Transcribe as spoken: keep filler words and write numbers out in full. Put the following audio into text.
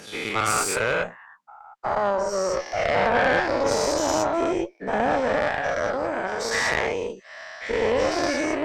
diese als erste